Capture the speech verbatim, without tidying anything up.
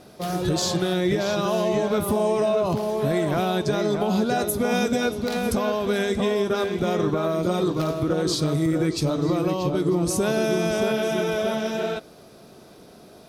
تشنه آب فرات ای اجل مهلت بده تا بگیرم در بغل قبر شهید کربلا. بگو